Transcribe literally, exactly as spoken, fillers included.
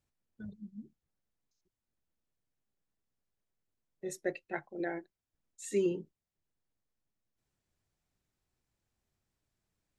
Ujú. Espectacular. Sí.